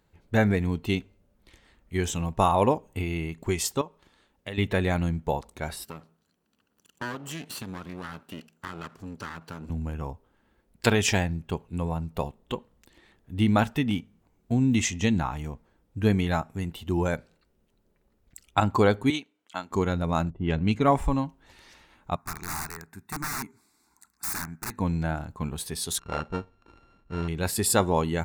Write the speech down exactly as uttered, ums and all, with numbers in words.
Benvenuti, io sono Paolo e questo è l'Italiano in Podcast. Oggi siamo arrivati alla puntata numero trecentonovantotto di martedì undici gennaio duemilaventidue. Ancora qui, ancora davanti al microfono, a parlare a tutti voi, sempre con, con lo stesso scopo e la stessa voglia